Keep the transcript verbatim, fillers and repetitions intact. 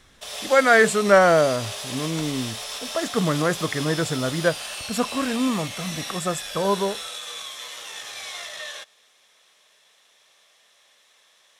Y bueno, es una... En un, un país como el nuestro, que no hay Dios en la vida, pues ocurren un montón de cosas todo